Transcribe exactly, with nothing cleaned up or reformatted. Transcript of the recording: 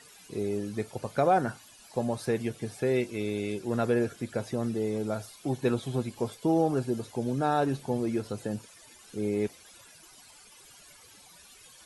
eh, de Copacabana. Como ser, yo que sé, eh, una breve explicación de, las, de los usos y costumbres de los comunarios, cómo ellos hacen eh,